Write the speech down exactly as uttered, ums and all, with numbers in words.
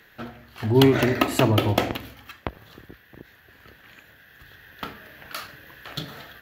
गुड़ के सवा कप।